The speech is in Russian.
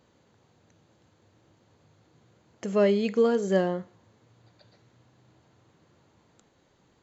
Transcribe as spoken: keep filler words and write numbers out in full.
твои глаза